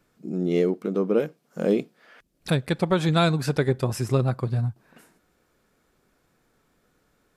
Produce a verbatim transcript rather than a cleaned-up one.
nie je úplne dobré, hej. Hej, keď to beží na Linuxe, tak je to asi zle nakodené.